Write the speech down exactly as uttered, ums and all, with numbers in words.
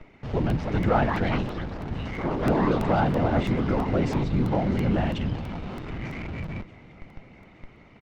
Implements the drivetrain. Rear-wheel drive allows you to go places you've only imagined.